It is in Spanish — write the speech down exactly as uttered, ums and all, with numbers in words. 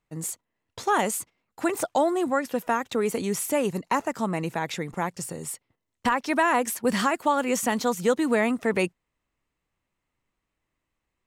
Plus, Quince only works with factories that use safe and ethical manufacturing practices. Pack your bags with high-quality essentials you'll be wearing for vacation.